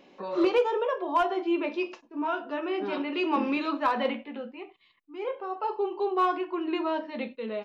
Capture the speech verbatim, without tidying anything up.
मेरे घर में ना बहुत अजीब है कि तुम्हारे घर में जनरली मम्मी लोग ज्यादा एडिक्टेड होती है, मेरे पापा कुमकुम भाग्य कुंडली भाग से एडिक्टेड है।